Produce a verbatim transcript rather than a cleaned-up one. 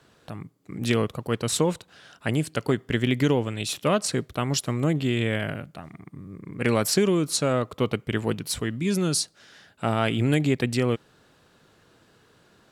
там, делают какой-то софт, они в такой привилегированной ситуации, потому что многие там релоцируются, кто-то переводит свой бизнес, и многие это делают.